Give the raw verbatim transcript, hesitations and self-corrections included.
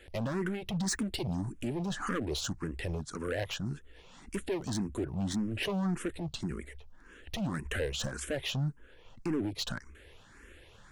and I agree to discontinue even this harmless superintendence of our actions if there isn't good reason shown for continuing it, to your entire satisfaction, in a week's time.